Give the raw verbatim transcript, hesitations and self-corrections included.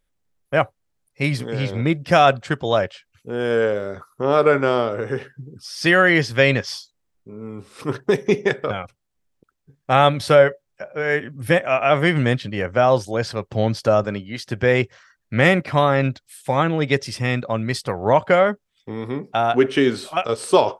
Yeah. He's yeah. he's mid-card Triple H. Yeah. I don't know. Serious Venus. Mm. yeah. No. Um, so uh, I've even mentioned here, Val's less of a porn star than he used to be. Mankind finally gets his hand on Mister Rocco. Mm-hmm. Uh, Which is I, a sock.